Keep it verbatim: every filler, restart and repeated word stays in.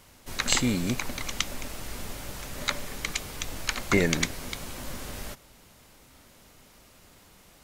key in